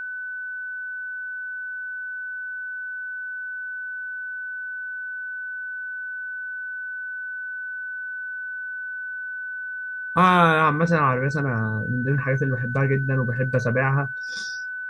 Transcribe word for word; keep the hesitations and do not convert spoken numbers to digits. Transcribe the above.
اه عامة العربيات انا من ضمن الحاجات اللي بحبها جدا وبحب اتابعها.